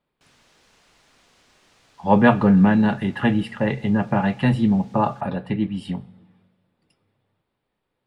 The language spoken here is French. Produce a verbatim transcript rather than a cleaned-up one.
Robert Goldman est très discret et n'apparaît quasiment pas à la télévision.